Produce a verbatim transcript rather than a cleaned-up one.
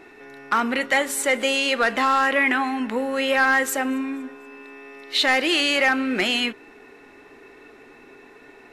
अमृतस्य देवधारणो भूयासम् शरीरं मे